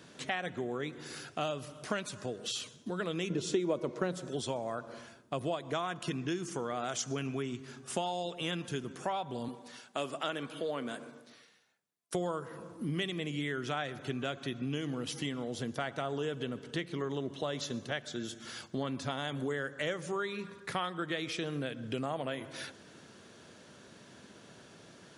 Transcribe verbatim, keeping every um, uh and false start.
category of principles. We're going to need to see what the principles are of what God can do for us when we fall into the problem of unemployment. For many, many years, I have conducted numerous funerals. In fact, I lived in a particular little place in Texas one time where every congregation, denomination,